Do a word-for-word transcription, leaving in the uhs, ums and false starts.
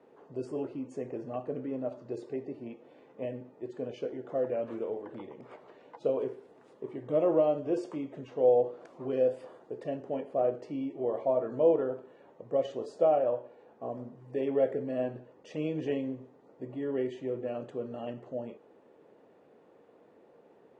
this little heat sink is not going to be enough to dissipate the heat, and it's going to shut your car down due to overheating. So if, if you're going to run this speed control with the ten point five T or a hotter motor, a brushless style, um, they recommend changing the gear ratio down to a nine point